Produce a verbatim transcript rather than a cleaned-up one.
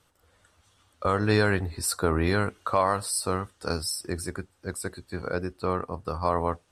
Earlier in his career, Carr served as executive editor of the Harvard